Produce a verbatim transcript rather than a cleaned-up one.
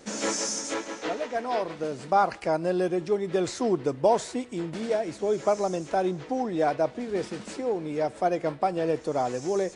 La Lega Nord sbarca nelle regioni del sud. Bossi invia i suoi parlamentari in Puglia ad aprire sezioni e a fare campagna elettorale. Vuole